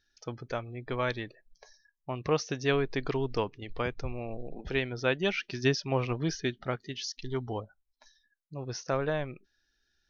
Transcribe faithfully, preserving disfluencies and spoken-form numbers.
чтобы там не говорили. Он просто делает игру удобнее, поэтому время задержки здесь можно выставить практически любое. Ну, выставляем